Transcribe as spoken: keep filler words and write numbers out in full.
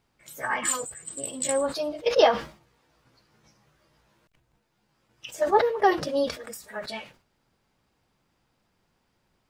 So I hope you enjoy watching the video. So what I'm going to need for this project